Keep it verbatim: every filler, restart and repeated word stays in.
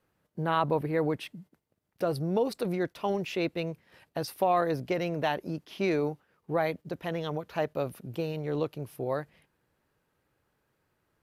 knob over here, which does most of your tone shaping as far as getting that E Q, right, depending on what type of gain you're looking for.